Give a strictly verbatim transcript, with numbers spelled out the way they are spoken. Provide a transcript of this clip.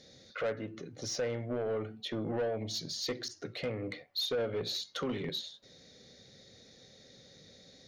credit the same wall to Rome's sixth king, Servius Tullius.